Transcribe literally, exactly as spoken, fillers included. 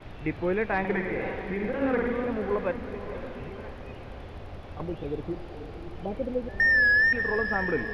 ഡിപ്പോയിലെ ടാങ്കിലേക്ക് ഇന്ധനം നിറയ്ക്കുന്നതിന് മുമ്പുള്ള ലിറ്ററോളം സാമ്പിളിൽ